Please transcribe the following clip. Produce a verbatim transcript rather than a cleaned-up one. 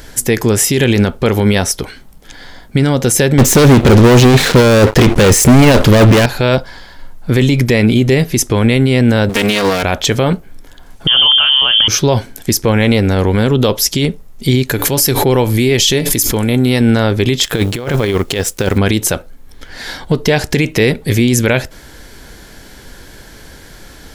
сте класирали на първо място. Миналата седмица ви предложих а, три песни, а това бяха Велик ден иде в изпълнение на Даниела Рачева, Дошло в изпълнение на Румен Родопски и Какво се хоро виеше в изпълнение на Величка Гьорева и оркестър Марица. От тях трите ви избрах